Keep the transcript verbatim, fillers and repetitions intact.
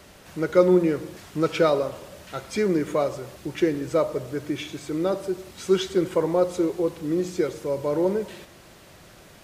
Накануне начала активной фазы учений «Запад-две тысячи семнадцать» слышите информацию от Министерства обороны